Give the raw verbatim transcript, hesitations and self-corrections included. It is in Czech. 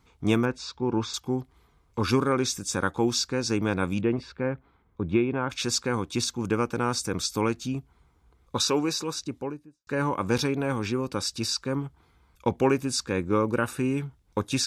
Německu, Rusku, o žurnalistice rakouské, zejména vídeňské, o dějinách českého tisku v devatenáctém století, o souvislosti politického a veřejného života s tiskem, o politické geografii, o tiskové